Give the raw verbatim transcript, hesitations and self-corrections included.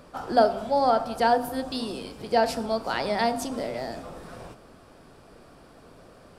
冷漠、比较自闭、比较沉默寡言、安静的人。